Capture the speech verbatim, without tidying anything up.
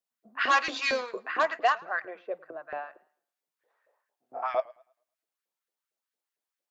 How did you, how did that partnership come about? Uh,